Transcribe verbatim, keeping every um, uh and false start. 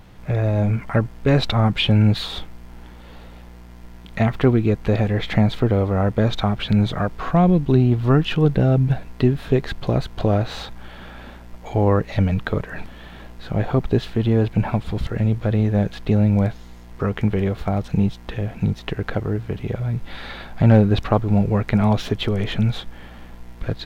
Um, our best options, after we get the headers transferred over, our best options are probably VirtualDub, DivFix plus plus, or mencoder. So I hope this video has been helpful for anybody that's dealing with broken video files and needs to needs to recover a video. I, I know that this probably won't work in all situations, but